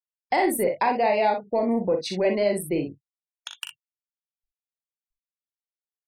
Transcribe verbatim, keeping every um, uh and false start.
Eze agaghị akwụkwọ n'ụbọchị Wenezdee.